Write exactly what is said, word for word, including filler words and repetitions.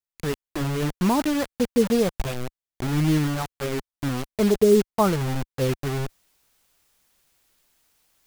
Moderate to severe pain and remaining operational in the days following surgery.